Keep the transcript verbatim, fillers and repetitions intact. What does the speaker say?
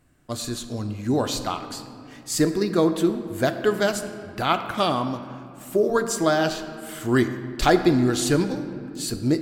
on your stocks. Simply go to vectorvest.com forward slash free. Type in your symbol, submit